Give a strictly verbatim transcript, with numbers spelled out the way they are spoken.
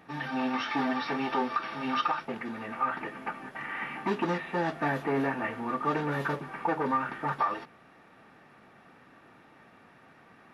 miinus kymmenessä miinus kaksikymmentä astetta. Liikenne pääteillä näin vuorokauden aika koko maassa paljon.